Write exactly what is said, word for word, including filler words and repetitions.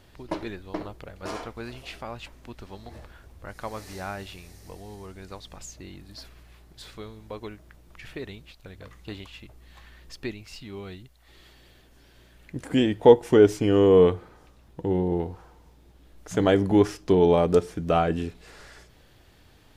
putz, beleza, vamos na praia. Mas outra coisa a gente fala, tipo, puta, vamos marcar uma viagem, vamos organizar uns passeios. Isso, isso foi um bagulho diferente, tá ligado? Que a gente experienciou aí. E qual que foi, assim, o... o que você mais gostou lá da cidade?